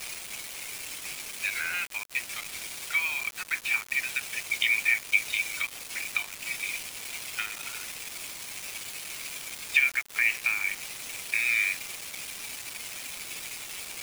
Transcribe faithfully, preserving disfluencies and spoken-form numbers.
เดี๋ยวนะขอเป็นก่อนก็ถ้าเป็นฉากที่รู้สึกถึงยิ้มแดงจริงๆก็คงเป็นตอนที่เจอกับไอ้ตาย